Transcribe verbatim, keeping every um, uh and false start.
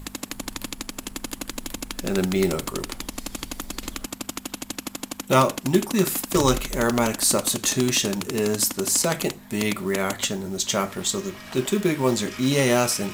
an amino group. Now, nucleophilic aromatic substitution is the second big reaction in this chapter. So the, the two big ones are E A S and